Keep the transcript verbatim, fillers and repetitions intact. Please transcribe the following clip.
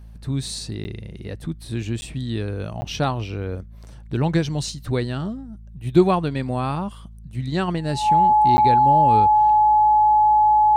tous et, et à toutes. Je suis euh, en charge de l'engagement citoyen, du devoir de mémoire, du lien armée-nation et également... Euh,